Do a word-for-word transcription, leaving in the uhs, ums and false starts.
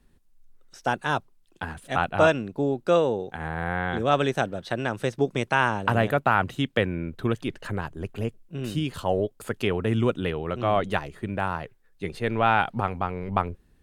สตาร์ทอัพApple Google หรือว่าบริษัทแบบชั้นนำ Facebook Meta อะไรก็ตามที่เป็นธุรกิจขนาดเล็กๆที่เขาสเกลได้รวดเร็วแล้วก็ใหญ่ขึ้นได้อย่างเช่นว่าบางบางบาง